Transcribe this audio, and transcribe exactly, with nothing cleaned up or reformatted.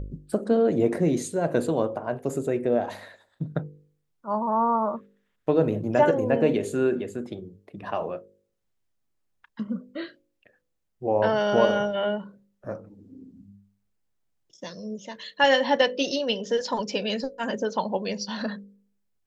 这个也可以是啊，可是我的答案不是这个啊。哦，不过你你那这样个你那个也是也是挺挺好的。我我呃，嗯，想一下，他的他的第一名是从前面算还是从后面算？